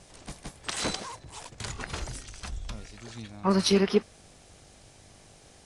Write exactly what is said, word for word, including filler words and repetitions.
Alta tiro aqui.